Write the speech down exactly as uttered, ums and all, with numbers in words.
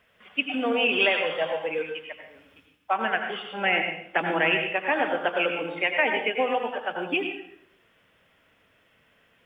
Τι πνοή λέγονται από περιοχή σε περιοχή. Πάμε να ακούσουμε τα μωραΐτικα κάλαντα, τα πελοποννησιακά, γιατί εγώ λόγω καταγωγής